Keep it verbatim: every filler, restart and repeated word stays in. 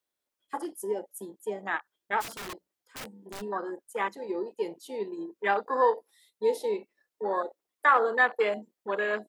它就只有几间啊，然后它离我的家就有一点距离，然后过后也许我到了那边，我的